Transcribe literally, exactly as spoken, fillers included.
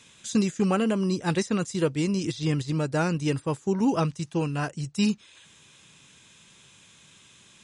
sy ny fiomanana amin'ny andraisana Antsirabe ny J M J Mada andian'ny fahafolo amin'ity taona ity.